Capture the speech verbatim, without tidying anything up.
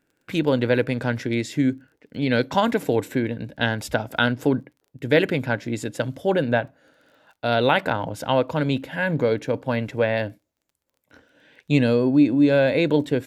people in developing countries who, you know, can't afford food and, and stuff. And for developing countries, it's important that, uh, like ours, our economy can grow to a point where, you know, we, we are able to